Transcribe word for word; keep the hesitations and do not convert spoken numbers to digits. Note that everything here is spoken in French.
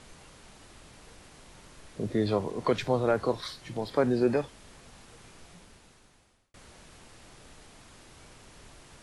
Ok, genre, quand tu penses à la Corse, tu penses pas à des odeurs?